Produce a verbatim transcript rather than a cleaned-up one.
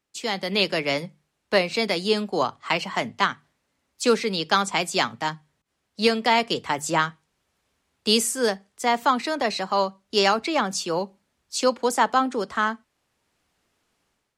劝的那个人本身的因果还是很大，就是你刚才讲的，应该给他加。第四，在放生的时候也要这样求，求菩萨帮助他